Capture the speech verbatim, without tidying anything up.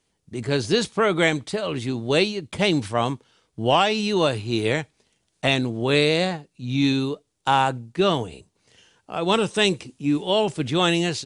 because this program tells you where you came from, why you are here, and where you are going. I want to thank you all for joining us.